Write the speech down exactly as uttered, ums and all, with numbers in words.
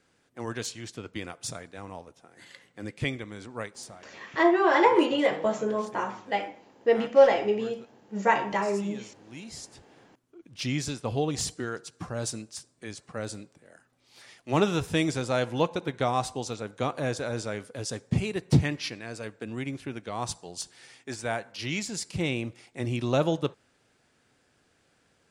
And we're just used to it being upside down all the time. And the kingdom is right side. I don't know, I like reading like personal stuff. Like when people like maybe write diaries. At least Jesus, the Holy Spirit's presence is present there. One of the things, as I've looked at the Gospels, as I've got, as as I've as I've paid attention, as I've been reading through the Gospels, is that Jesus came and he leveled the